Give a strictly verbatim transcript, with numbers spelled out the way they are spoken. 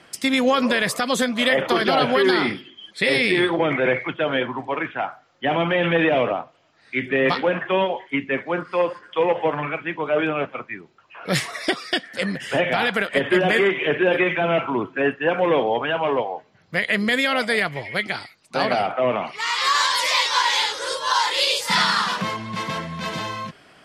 Stevie Wonder, estamos en directo. Escucha, enhorabuena. Stevie, sí. Stevie Wonder, escúchame, Grupo Risa. Llámame en media hora y te Va. cuento y te cuento todo lo pornográfico que ha habido en el partido. Venga, vale, pero estoy, en aquí, med... estoy aquí en Canal Plus. Te, te llamo luego, me llamo luego. En media hora te llamo. Venga, hasta Venga, ahora. Hasta ahora.